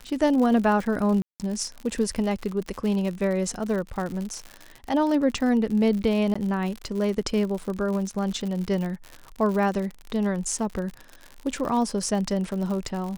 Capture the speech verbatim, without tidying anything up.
She then went about her own business, which was connected with the cleaning of various other apartments, and only returned at midday and at night to lay the table for Berwin's luncheon and dinner, or rather, dinner and supper, which were also sent in from the hotel.